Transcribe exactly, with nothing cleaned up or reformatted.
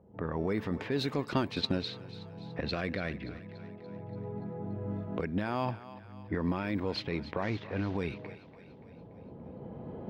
or away from physical consciousness as I guide you. But now your mind will stay bright and awake.